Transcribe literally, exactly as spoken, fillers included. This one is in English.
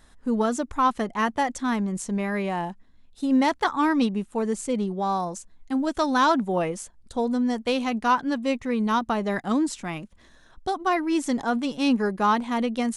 who was a prophet at that time in Samaria. He met the army before the city walls, and with a loud voice told them that they had gotten the victory not by their own strength, but by reason of the anger God had against